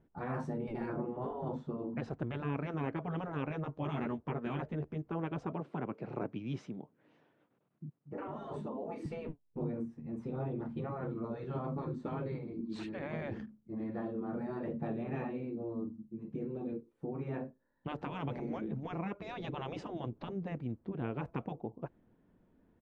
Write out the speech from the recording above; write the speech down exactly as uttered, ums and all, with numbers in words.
Ah, sería hermoso. Esas también las arriendan, acá por lo menos las arriendan por hora, en un par de horas tienes pintada una casa por fuera, porque es rapidísimo. Hermoso, uy, sí, porque en- encima me imagino el rodillo bajo el sol y, y Sí. en el, en el almarreo de la escalera ahí como metiéndole furia. No, está bueno porque es muy, es Eh, muy rápido y economiza un montón de pintura, gasta poco.